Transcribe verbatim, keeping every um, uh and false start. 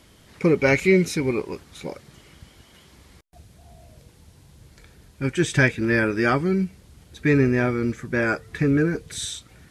Put it back in, see what it looks like. I've just taken it out of the oven. It's been in the oven for about ten minutes.